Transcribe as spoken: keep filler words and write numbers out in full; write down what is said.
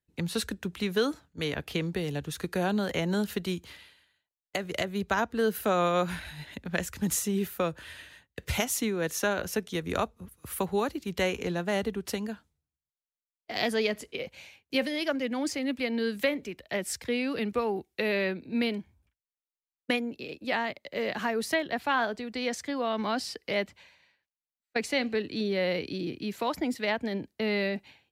jamen så skal du blive ved med at kæmpe, eller du skal gøre noget andet, fordi er vi, er vi bare blevet for, hvad skal man sige, for passive, at så, så giver vi op for hurtigt i dag, eller hvad er det, du tænker? Altså, jeg, jeg ved ikke, om det nogensinde bliver nødvendigt at skrive en bog, øh, men, men jeg øh, har jo selv erfaret, og det er jo det, jeg skriver om også, at for eksempel i, øh, i, i forskningsverdenen, øh,